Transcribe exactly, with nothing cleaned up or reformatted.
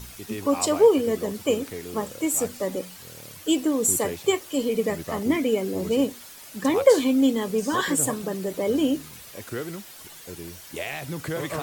ಕೊಂಚವೂ ಇಲ್ಲದಂತೆ ವರ್ತಿಸುತ್ತದೆ. ಇದು ಸತ್ಯಕ್ಕೆ ಹಿಡಿದ ಕನ್ನಡಿಯಲ್ಲವೇ? ಗಂಡು ಹೆಣ್ಣಿನ ವಿವಾಹ ಸಂಬಂಧದಲ್ಲಿ